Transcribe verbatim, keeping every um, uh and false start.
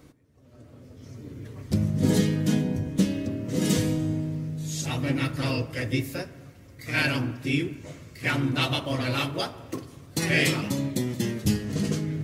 ¿Saben aquel que dice que era un tío que andaba por el agua? Hey.